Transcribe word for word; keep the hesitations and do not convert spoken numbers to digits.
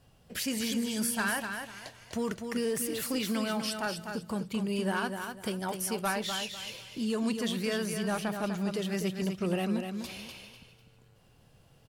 preciso esmiuçar, porque ser feliz não é um estado de continuidade, tem altos e baixos, e eu muitas vezes, e nós já falamos muitas vezes aqui no programa,